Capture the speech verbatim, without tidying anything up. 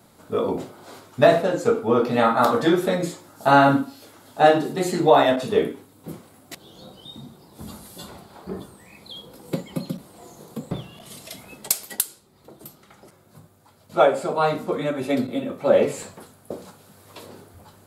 little methods of working out how to do things, um, and this is what I had to do. Right, so by putting everything into place,